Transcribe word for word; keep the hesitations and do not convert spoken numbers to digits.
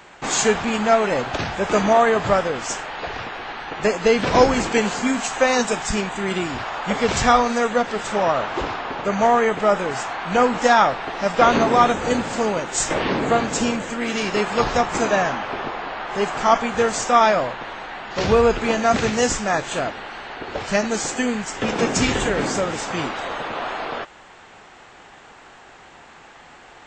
should be noted that the Mario Brothers, they, they've always been huge fans of Team three D. You can tell in their repertoire. The Mario Brothers, no doubt, have gotten a lot of influence from Team three D. They've looked up to them. They've copied their style. But will it be enough in this matchup? Can the students beat the teachers, so to speak?